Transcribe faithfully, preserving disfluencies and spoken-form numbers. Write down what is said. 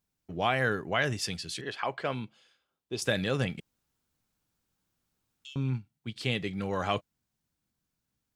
why are why are these things so serious? How come this, that, and the other thing? Um, we can't ignore how